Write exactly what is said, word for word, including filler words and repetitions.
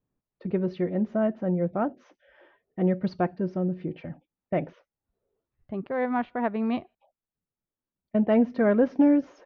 to give us your insights and your thoughts and your perspectives on the future. Thanks. Thank you very much for having me. And thanks to our listeners.